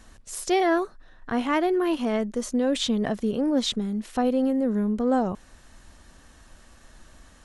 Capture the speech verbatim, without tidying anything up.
Still, I had in my head this notion of the Englishmen fighting in the room below.